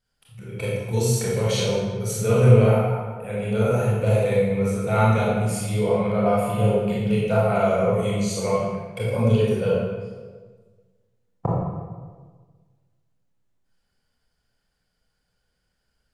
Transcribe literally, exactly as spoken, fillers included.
كانت بص كانت وحشة أوي، بس دلوقتي أنا بقى يعني بدأت أحبها تاني ونزلتها عندي على البي سي وعمال ألعب فيها، والجيم بلاي بتاعها رهيب الصراحة، كانت أندر ريتد أوي.